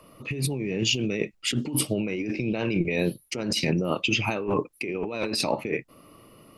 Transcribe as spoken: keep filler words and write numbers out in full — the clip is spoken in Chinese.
配送员是每是不从每一个订单里面赚钱的，就是还有给额外的小费。